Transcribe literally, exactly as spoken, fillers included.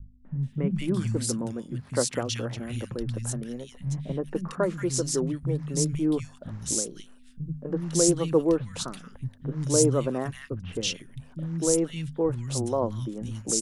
Make use of the moment you stretch out your hand to place a penny in it, and at the crisis of your weakness make you a slave. And a slave of the worst kind, the slave of an act of charity, a slave forced to love the enslaved.